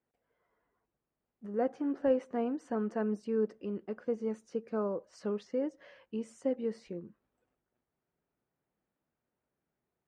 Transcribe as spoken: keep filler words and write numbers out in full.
The Latin place name sometimes used in ecclesiastical sources is Sebusium.